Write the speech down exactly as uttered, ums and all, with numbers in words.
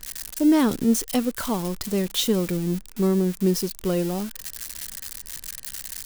"The mountains ever call to their children," murmured Missus Blaylock.